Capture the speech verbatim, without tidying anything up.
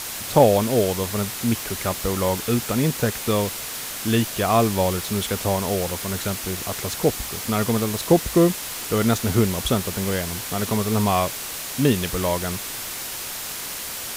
ta en order från ett mikrokraftbolag utan intäkter lika allvarligt som du ska ta en order från exempelvis Atlas Copco. När det kommer till Atlas Copco, då är det nästan hundra procent att den går igenom. När det kommer till de här minibolagen,